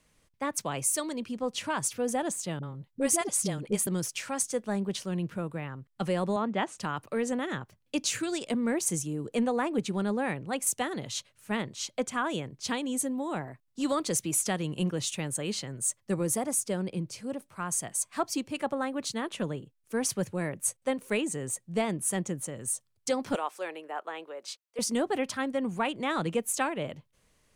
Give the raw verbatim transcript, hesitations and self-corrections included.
That's why so many people trust Rosetta Stone. Rosetta Stone is the most trusted language learning program, available on desktop or as an app. It truly immerses you in the language you want to learn, like Spanish, French, Italian, Chinese, and more. You won't just be studying English translations. The Rosetta Stone intuitive process helps you pick up a language naturally, first with words, then phrases, then sentences. Don't put off learning that language. There's no better time than right now to get started.